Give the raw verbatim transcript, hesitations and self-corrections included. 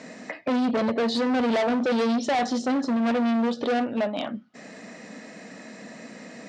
egiten eta zuzendari laguntzaile gisa hasi zen zinemaren industrian lanean.